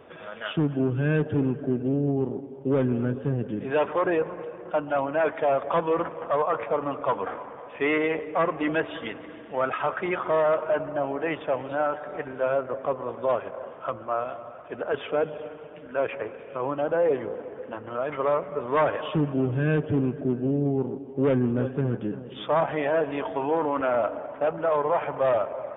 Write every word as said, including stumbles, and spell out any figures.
شبهات القبور والمساجد. إذا فرض أن هناك قبر أو أكثر من قبر في أرض مسجد، والحقيقة أنه ليس هناك إلا هذا القبر الظاهر، أما في الأسفل لا شيء، فهنا لا يجوز، لأن العبرة بالظاهر. شبهات القبور والمساجد. صحيح هذه قبورنا تملأ الرحبة